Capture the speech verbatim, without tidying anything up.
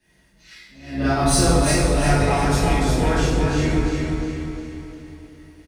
And uh, I'm so thankful to have the opportunity to worship with you.